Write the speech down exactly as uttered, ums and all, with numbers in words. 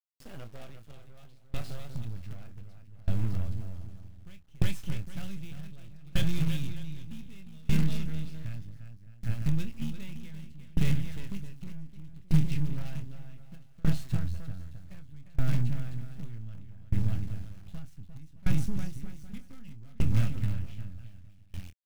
And a body for us, you would drive it. Brake kits, L E D headlights, whatever you need. eBay Motors has it. And with eBay guarantee, teach you ride first time, every time, for your money, your money back. Plus, these prices, you're burning rubber.